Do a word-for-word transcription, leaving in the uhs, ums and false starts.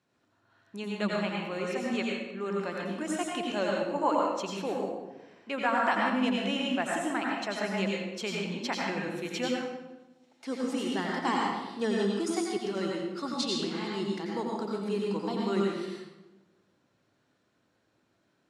Nhưng đồng hành với doanh nghiệp luôn có những quyết sách kịp thời của Quốc hội, Chính phủ. Điều đó tạo nên niềm tin và sức mạnh cho doanh nghiệp trên những chặng đường phía trước. Thưa quý vị và các bạn, nhờ những quyết sách kịp thời, không chỉ mười hai nghìn cán bộ công nhân viên của Bay mười